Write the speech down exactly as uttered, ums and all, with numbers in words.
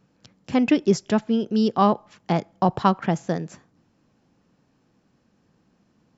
Kendrick is dropping me off at Opal Crescent